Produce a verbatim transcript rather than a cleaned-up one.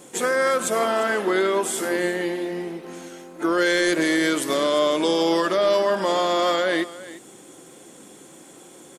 Says I will sing, great is the Lord our might.